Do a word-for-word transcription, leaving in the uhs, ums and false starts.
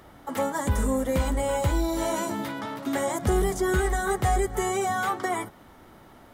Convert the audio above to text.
अब अधूरे ने मैं तुर जाना दर ते आ बैठ